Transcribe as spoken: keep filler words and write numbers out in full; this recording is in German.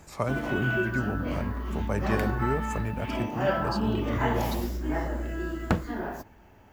Fallen pro Individuum an, wobei deren Höhe von den Attributen des Individuums